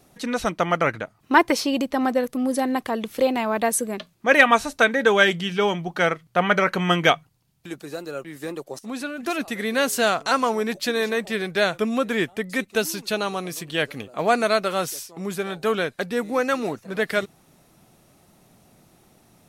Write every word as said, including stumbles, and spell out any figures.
cin nasan ta madargda mata shigidi ta madar tu muzan na kaldu frena wada sugan mariya masas tande da waye gilawan bukar ta madarkan manga muzan dole tigrinasa ama wani cene united da ta madrid ta gitta su cana mani sigiyakne a wannan radagas muzan dawlat adegu na mut da kal